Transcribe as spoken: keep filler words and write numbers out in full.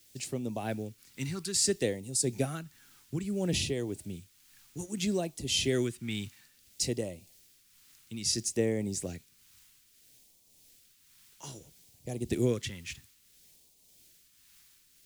from the Bible, and he'll just sit there and he'll say, God, what do you want to share with me? What would you like to share with me today? And he sits there and he's like, oh, I got to get the oil changed.